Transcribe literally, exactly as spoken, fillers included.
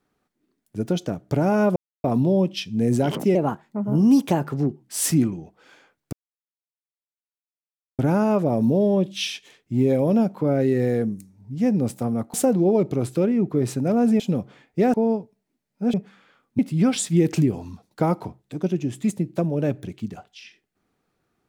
Zato što prava moć ne zahtijeva nikakvu silu. Prava moć je ona koja je jednostavna. Sad u ovoj prostoriji u kojoj se nalazim, ja ko, znači, biti još svjetlijom. Kako? Tako što ću stisniti tamo onaj prekidač.